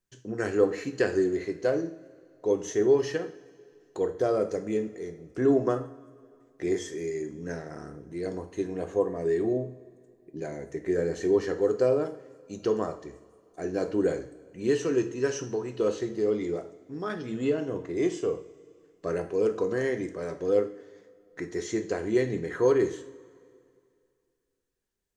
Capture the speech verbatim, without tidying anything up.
unas lonjitas de vegetal con cebolla, cortada también en pluma, que es eh, una, digamos, tiene una forma de U, la, te queda la cebolla cortada, y tomate, al natural. Y eso le tirás un poquito de aceite de oliva, más liviano que eso, para poder comer y para poder que te sientas bien y mejores.